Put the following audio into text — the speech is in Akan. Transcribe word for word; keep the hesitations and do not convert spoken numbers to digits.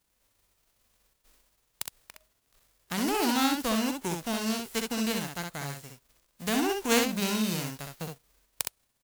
Ane manto no kuropɔn ne sekunde na takraze. Da mu kura bi ne yɛn tafo.